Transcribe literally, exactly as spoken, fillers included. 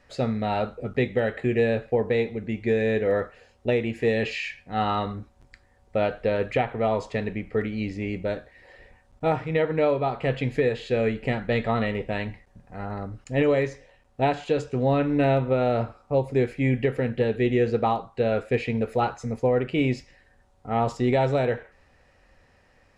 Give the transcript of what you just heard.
some uh, a big barracuda for bait would be good, or ladyfish. Um, but uh, Jack Crevalles tend to be pretty easy, but uh, you never know about catching fish, so you can't bank on anything. Um, anyways, that's just one of uh, hopefully a few different uh, videos about uh, fishing the flats in the Florida Keys. I'll see you guys later.